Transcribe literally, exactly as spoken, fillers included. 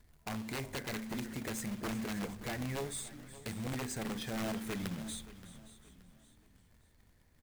Aunque esta característica se encuentra en los cánidos, es muy desarrollada en los felinos.